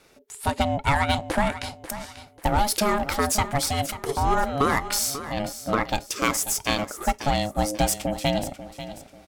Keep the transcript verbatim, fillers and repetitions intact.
fucking arrogant prick. The Rosetown concept received poor marks in market tests and quickly was discontinued.